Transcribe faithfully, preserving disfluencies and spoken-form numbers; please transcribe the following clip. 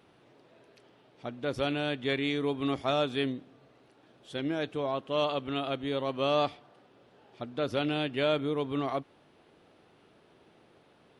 حدثنا جرير بن حازم سمعت عطاء بن أبي رباح حدثنا جابر بن عبد